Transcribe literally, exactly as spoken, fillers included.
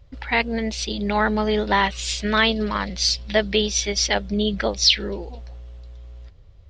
Pregnancy normally lasts nine months, the basis of Naegele's rule.